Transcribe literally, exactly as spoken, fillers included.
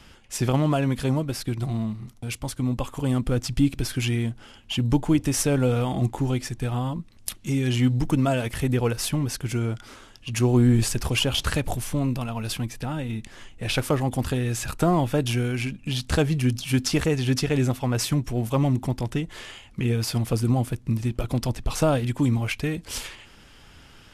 C'est vraiment malgré moi parce que dans, je pense que mon parcours est un peu atypique parce que j'ai, j'ai beaucoup été seul en cours, et cetera. Et j'ai eu beaucoup de mal à créer des relations parce que je, j'ai toujours eu cette recherche très profonde dans la relation, et cetera. Et, et à chaque fois que je rencontrais certains, en fait, je, je, je, très vite, je, je, tirais, je tirais les informations pour vraiment me contenter. Mais ceux en face de moi, en fait, n'étaient pas contentés par ça et du coup, ils me rejetaient.